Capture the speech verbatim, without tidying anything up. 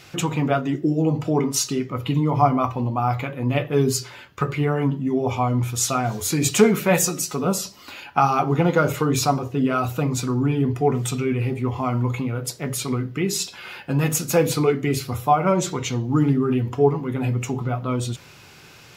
talking about the all-important step of getting your home up on the market, and that is preparing your home for sale. So there's two facets to this. Uh, we're going to go through some of the uh, things that are really important to do to have your home looking at its absolute best, and that's its absolute best for photos, which are really, really important. We're going to have a talk about those as